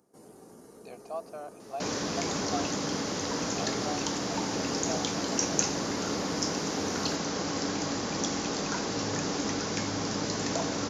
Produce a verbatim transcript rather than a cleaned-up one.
Their daughter, Eliza Constantine, is known as